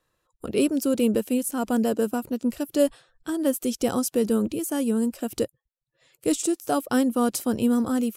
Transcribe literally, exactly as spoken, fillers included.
und ebenso den Befehlshabern der bewaffneten Kräfte anlässlich der Ausbildung dieser jungen Kräfte. Gestützt auf ein Wort von Imam Ali